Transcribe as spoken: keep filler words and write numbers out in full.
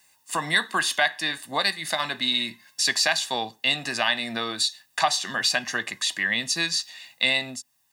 From your perspective, what have you found to be successful in designing those customer-centric experiences? And